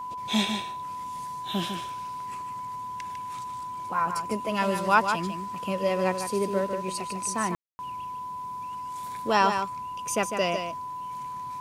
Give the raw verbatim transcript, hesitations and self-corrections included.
Wow, it's a good thing I was watching. I can't believe I got to see the birth of your second son. Well, except that